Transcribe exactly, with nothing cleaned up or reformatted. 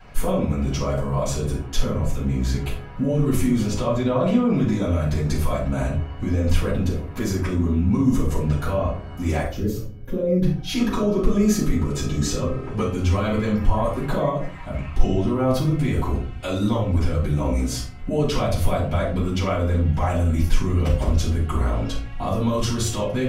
Fun when the driver asked her to turn off the music. Ward refused and started arguing with the unidentified man, who then threatened to physically remove her from the car. The actress claimed she'd call the police if he were to do so, but the driver then parked the car and pulled her out of the vehicle, along with her belongings. Ward tried to fight back, but the driver then violently threw her onto the ground. Other motorists stopped their